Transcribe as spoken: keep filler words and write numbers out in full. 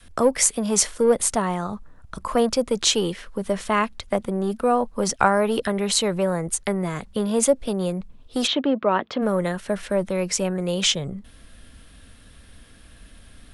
Oakes, in his fluent style, acquainted the chief with the fact that the Negro was already under surveillance and that, in his opinion, he should be brought to Mona for further examination.